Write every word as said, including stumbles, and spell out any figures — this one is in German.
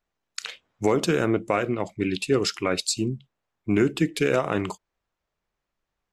Wollte er mit beiden auch militärisch gleichziehen, benötigte er einen